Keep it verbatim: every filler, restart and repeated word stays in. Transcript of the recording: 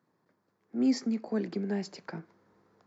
мисс николь гимнастика